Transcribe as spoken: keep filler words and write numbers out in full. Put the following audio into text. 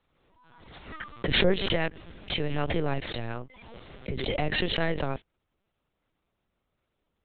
The first step to a healthy lifestyle is to exercise often